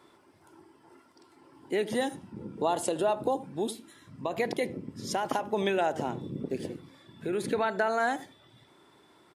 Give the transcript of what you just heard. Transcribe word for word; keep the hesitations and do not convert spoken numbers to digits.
देखिए वार्सल जो आपको बूस्ट बकेट के साथ आपको मिल रहा था, देखिए। फिर उसके बाद डालना है